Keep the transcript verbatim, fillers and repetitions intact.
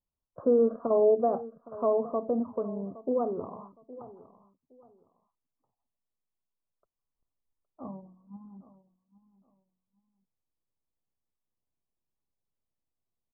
คือเขาแบบเขาเขาเป็นคนอ้วนเหรออ๋อ